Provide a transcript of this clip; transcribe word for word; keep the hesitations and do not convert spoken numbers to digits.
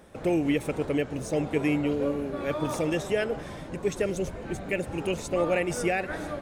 Estou e afetou também a produção um bocadinho, a produção deste ano, e depois temos uns, uns pequenos produtores que estão agora a iniciar,